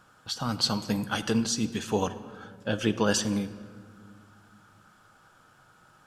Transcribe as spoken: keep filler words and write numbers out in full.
Understand something I didn't see before. Every blessing